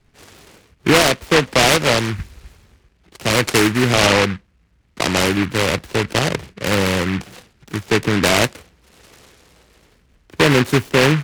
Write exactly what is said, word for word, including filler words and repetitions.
Yeah, episode five, um, kind of crazy how I'm already to episode five, and just thinking back, it's been interesting.